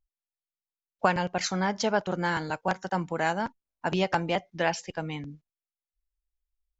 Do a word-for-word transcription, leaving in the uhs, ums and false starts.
Quan el personatge va tornar en la quarta temporada, havia canviat dràsticament.